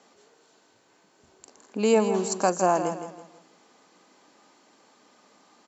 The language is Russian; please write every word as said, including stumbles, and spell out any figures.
левую сказали